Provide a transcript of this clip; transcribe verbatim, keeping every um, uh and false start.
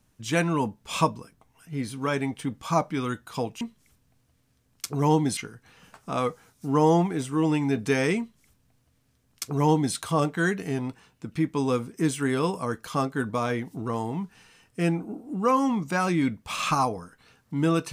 general public. He's writing to popular culture. Rome is uh, Rome is ruling the day. Rome is conquered, and the people of Israel are conquered by Rome. And Rome valued power, military